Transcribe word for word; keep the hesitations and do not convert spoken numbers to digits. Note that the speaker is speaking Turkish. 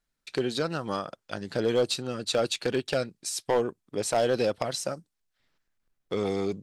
çıkaracaksın ama hani kalori açığını açığa çıkarırken spor vesaire de yaparsan e,